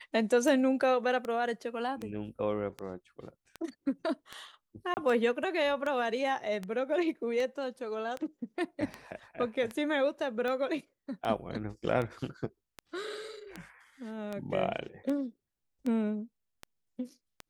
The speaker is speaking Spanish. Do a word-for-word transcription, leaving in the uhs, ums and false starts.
Entonces nunca volver a probar el chocolate. Nunca volver a probar chocolate. Ah, pues yo creo que yo probaría el brócoli cubierto de chocolate. Porque sí me gusta el brócoli. Ah, bueno, claro. Ah, ok. Vale. Mm.